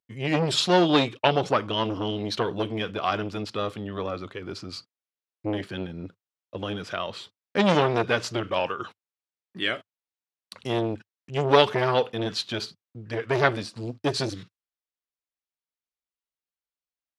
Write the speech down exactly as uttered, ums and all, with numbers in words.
You slowly, almost like Gone Home, you start looking at the items and stuff, and you realize, "Okay, this is Nathan and Elena's house," and you learn that that's their daughter. Yep. And you walk out, and it's just they they have this l it's this